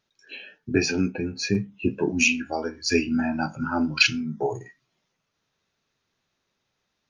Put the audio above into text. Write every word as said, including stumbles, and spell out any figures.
Byzantinci ji používali zejména v námořním boji.